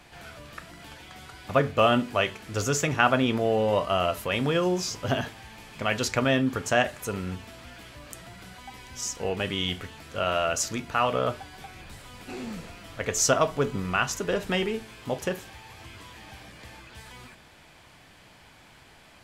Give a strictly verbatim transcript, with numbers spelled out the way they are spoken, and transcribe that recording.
Have I burnt, like, does this thing have any more uh, flame wheels? Can I just come in, protect, and... Or maybe uh, sleep powder? I could set up with Master Biff, maybe? Mob Tiff?